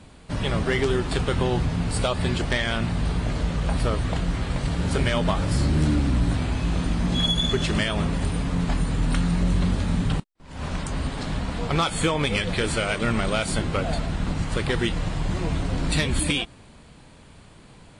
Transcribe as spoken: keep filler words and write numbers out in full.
You know, regular, typical stuff in Japan. So it's a mailbox. Put your mail in. I'm not filming it because uh, I learned my lesson, but it's like every ten feet.